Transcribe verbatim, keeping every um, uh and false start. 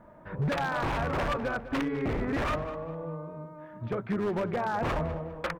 Дорога вперед, Джокеру в агару.